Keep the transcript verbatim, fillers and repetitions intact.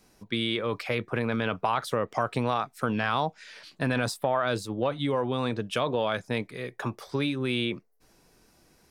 be okay putting them in a box or a parking lot for now. And then as far as what you are willing to juggle, I think it completely